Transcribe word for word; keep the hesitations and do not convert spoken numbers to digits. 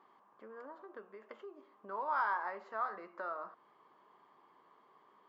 do you want to beef actually no [what] I shower later